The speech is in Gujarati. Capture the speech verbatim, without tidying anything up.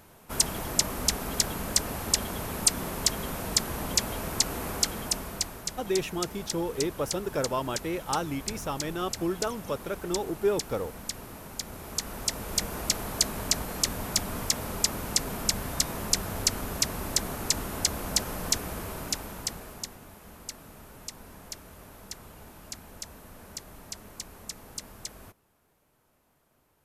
દેશમાંથી છો એ પસંદ કરવા માટે આ લીટી સામેના પુલ ડાઉન પત્રકનો ઉપયોગ કરો.